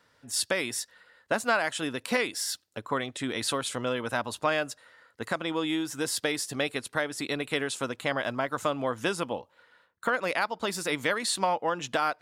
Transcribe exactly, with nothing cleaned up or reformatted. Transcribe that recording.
space. That's not actually the case. According to a source familiar with Apple's plans, the company will use this space to make its privacy indicators for the camera and microphone more visible. Currently, Apple places a very small orange dot